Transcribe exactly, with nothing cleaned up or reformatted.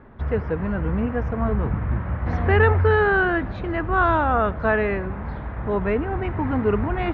Știu să vină duminică să mă duc. Sperăm că cineva care o veni, o veni cu gânduri bune